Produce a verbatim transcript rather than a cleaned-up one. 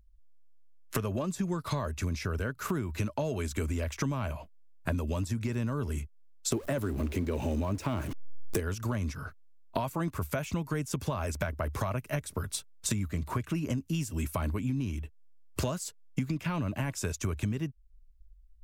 For the ones who work hard to ensure their crew can always go the extra mile, and the ones who get in early so everyone can go home on time, there's Grainger, offering professional-grade supplies backed by product experts so you can quickly and easily find what you need. Plus, you can count on access to a committed